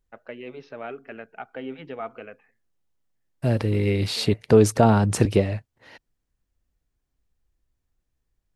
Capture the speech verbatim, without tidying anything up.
आपका ये भी सवाल गलत, आपका ये भी जवाब गलत है। अरे ठीक है। शिट, तो इसका आंसर क्या है?